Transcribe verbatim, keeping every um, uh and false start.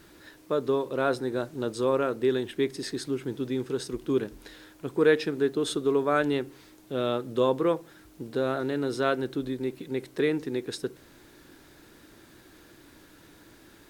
pa do raznega nadzora, dela inšpekcijskih služb in tudi infrastrukture. Lahko rečem, da je to sodelovanje uh, dobro, da ne nazadnje tudi nek, nek trend in neka statistika.